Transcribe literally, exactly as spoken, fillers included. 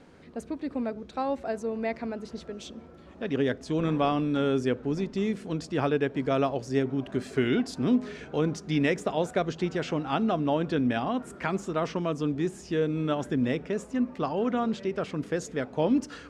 Das Publikum war gut drauf, also mehr kann man sich nicht wünschen. Ja, die Reaktionen waren äh, sehr positiv und die Halle der Pigalle auch sehr gut gefüllt. Ne? Und die nächste Ausgabe steht ja schon an, am neunten März. Kannst du da schon mal so ein bisschen aus dem Nähkästchen plaudern? Steht da schon fest, wer kommt?